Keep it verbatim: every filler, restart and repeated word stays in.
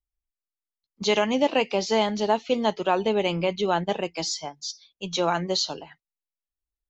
Jeroni de Requesens era fill natural de Berenguer Joan de Requesens i Joan de Soler.